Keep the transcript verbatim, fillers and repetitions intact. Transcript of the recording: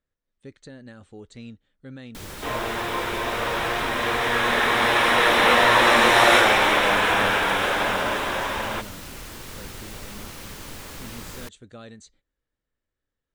Victor, now fourteen, remained in his search for guidance.